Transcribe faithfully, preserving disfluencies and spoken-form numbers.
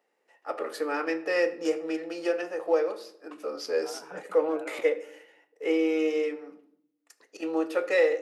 aproximadamente diez mil millones de juegos, entonces ah, es como claro. que... Y, y mucho que...